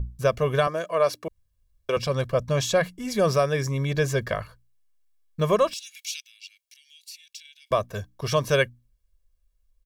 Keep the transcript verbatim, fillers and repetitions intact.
za programy oraz wyroczonych płatnościach i związanych z nimi ryzykach. Noworoczne wyprzedaże, promocje czy rabaty kuszące